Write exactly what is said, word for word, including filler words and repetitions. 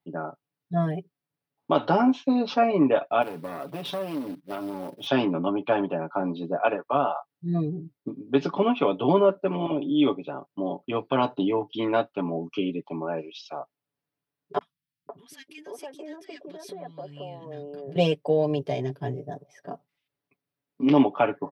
が。はい。まあ、男性社員であれば、で、社員、あの、社員の飲み会みたいな感じであれば、うん。別にこの人はどうなってもいいわけじゃん。もう酔っ払って陽気になっても受け入れてもらえるしさ。お酒の席だとやっぱそういうなんか無礼講みたいな感じなんですか？のも軽く